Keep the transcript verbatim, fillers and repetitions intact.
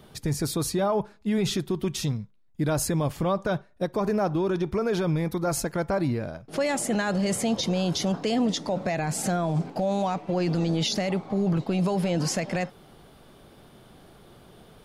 Assistência Social e o Instituto TIM. Iracema Frota é coordenadora de planejamento da Secretaria. Foi assinado recentemente um termo de cooperação com o apoio do Ministério Público envolvendo o secretário